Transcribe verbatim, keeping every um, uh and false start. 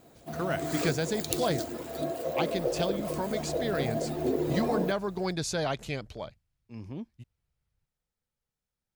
Correct, because as a player, I can tell you from experience, you are never going to say, I can't play. Mm-hmm.